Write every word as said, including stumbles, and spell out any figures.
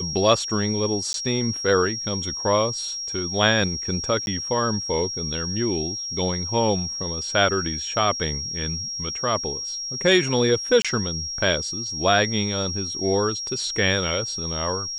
The blustering little steam ferry comes across to land Kentucky farm folk and their mules going home from a Saturday's shopping in Metropolis. Occasionally a fisherman passes, lagging on his oars to scan us and our